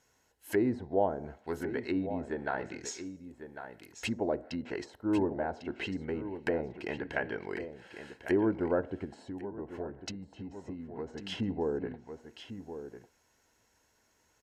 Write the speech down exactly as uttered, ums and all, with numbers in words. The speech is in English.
Phase one was in the eighties and nineties. People like D K Screw and Master P made bank independently. They were direct-to-consumer before D T C was a keyword.